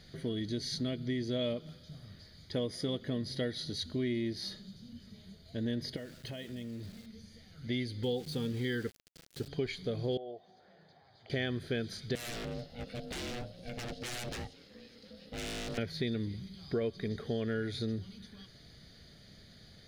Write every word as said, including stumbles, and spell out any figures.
You just snug these up till silicone starts to squeeze, and then start tightening these bolts on here to, to push the whole cam fence down. I've seen them broke in corners, and